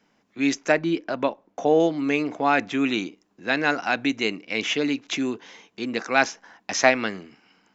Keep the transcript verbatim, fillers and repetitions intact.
we studied about Koh Mui Hiang Julie Zainal Abidin and Shirley Chew in the class assignment